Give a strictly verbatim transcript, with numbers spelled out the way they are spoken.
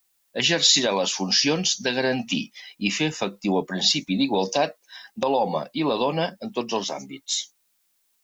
Exercirà les funcions de garantir i fer efectiu el principi d'igualtat de l'home i la dona en tots els àmbits.